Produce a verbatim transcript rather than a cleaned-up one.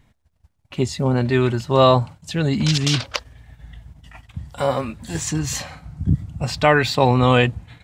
in case you want to do it as well. It's really easy. Um, this is a starter solenoid.